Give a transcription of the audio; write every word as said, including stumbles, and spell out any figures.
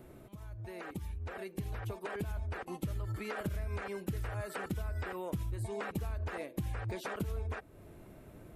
Derritiendo chocolate, escuchando pide Remy, un que sabe soltarte vos, desubicaste, que yo reo y